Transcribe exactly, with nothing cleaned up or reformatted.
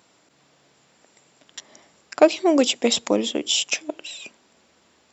как я могу тебя использовать сейчас